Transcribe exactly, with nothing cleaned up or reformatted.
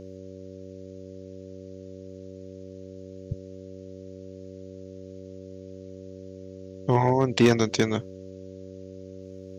Oh, entiendo, entiendo.